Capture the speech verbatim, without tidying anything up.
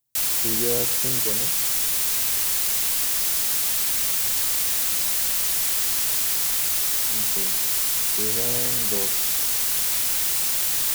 Tú llevas cinco, ¿no? Ok. Quedan dos.